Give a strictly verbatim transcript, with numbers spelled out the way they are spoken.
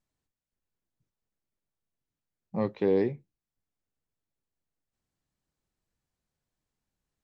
Ok.